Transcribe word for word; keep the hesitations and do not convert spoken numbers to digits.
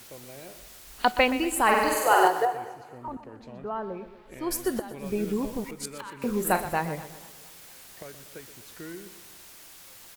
ਅਪੈਂਡੀਸਾਈਟਿਸ ਵਾਲਾ ਦਰਦ ਦੁਆਲੇ ਸੁਸਤ ਦਰਦ ਦੇ ਰੂਪ ਵਿੱਚ ਹੋ ਸਕਦਾ ਹੈ।